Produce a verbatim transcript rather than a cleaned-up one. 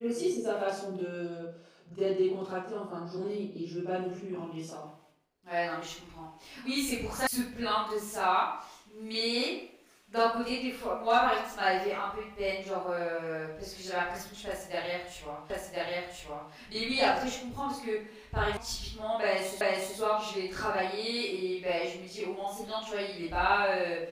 Aussi, c'est sa façon de d'être décontracté en fin de journée et je veux pas non plus enlever ça. Ouais, non, mais je comprends. Oui, c'est pour ça que je se plaint de ça, mais d'un côté, des fois, moi, par exemple, ça m'avait un peu de peine, genre, euh, parce que j'avais l'impression que je passais derrière, tu vois. Je passais derrière, tu vois. Mais oui, après, je comprends parce que, par exemple, typiquement, bah, ce, bah, ce soir, je vais travailler et bah, je me dis, au moins, c'est bien, tu vois, il est pas. Euh,